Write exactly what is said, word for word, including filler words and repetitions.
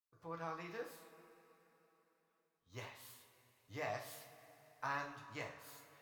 Support our leaders? Yes, yes, and yes.